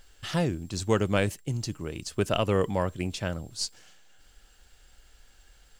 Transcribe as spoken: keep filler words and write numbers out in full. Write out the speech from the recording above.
How does word of mouth integrate with other marketing channels?